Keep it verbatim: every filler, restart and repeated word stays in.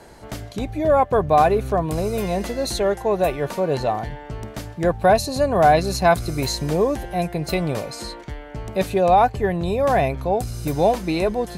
Keep your upper body from leaning into the circle that your foot is on. Your presses and rises have to be smooth and continuous. If you lock your knee or ankle, you won't be able to